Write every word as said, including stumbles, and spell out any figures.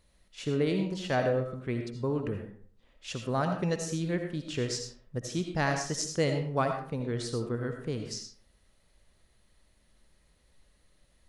She lay in the shadow of a great boulder. Chauvelin could not see her features, but he passed his thin, white fingers over her face.